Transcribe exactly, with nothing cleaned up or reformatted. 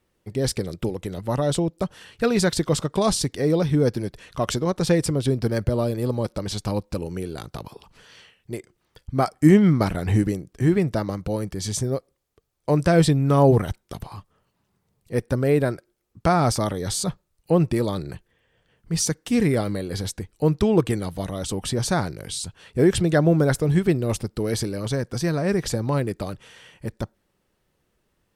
kesken on tulkinnanvaraisuutta, ja lisäksi koska Classic ei ole hyötynyt kaksituhattaseitsemän syntyneen pelaajan ilmoittamisesta otteluun millään tavalla. Niin mä ymmärrän hyvin, hyvin tämän pointin, siis on täysin naurettavaa, että meidän pääsarjassa on tilanne, missä kirjaimellisesti on tulkinnanvaraisuuksia säännöissä. Ja yksi, mikä mun mielestä on hyvin nostettu esille, on se, että siellä erikseen mainitaan, että